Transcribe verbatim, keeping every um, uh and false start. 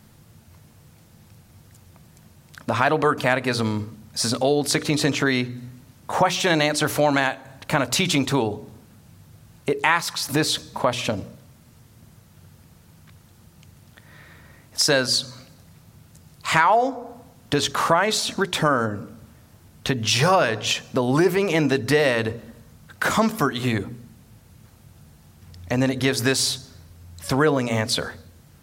The Heidelberg Catechism, this is an old sixteenth century question and answer format kind of teaching tool. It asks this question. It says, how does Christ's return to judge the living and the dead comfort you? And then it gives this thrilling answer.